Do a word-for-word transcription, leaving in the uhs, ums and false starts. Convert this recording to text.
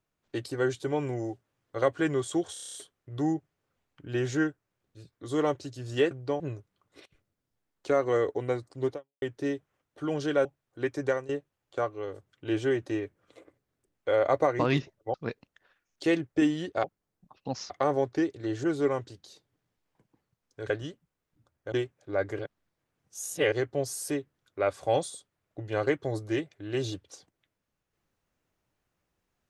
et qui va justement nous rappeler nos sources, d'où les Jeux olympiques viennent dedans, car euh, on a notamment été plongé là l'été dernier, car euh, les Jeux étaient euh, à Paris. Paris, évidemment. Ouais. Quel pays a France. inventé les Jeux olympiques? Rallye, B, la Grèce, C, réponse C, la France, ou bien réponse D, l'Égypte.